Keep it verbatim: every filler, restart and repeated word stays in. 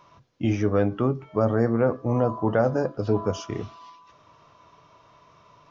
I Joventut va rebre una acurada educació.